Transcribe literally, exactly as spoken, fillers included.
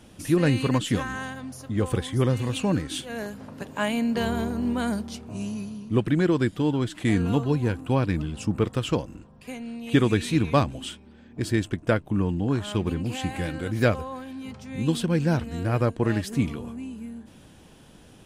Dio la información y ofreció las razones. Lo primero de todo es que no voy a actuar en el supertazón. Quiero decir, vamos, ese espectáculo no es sobre música en realidad. No sé bailar ni nada por el estilo.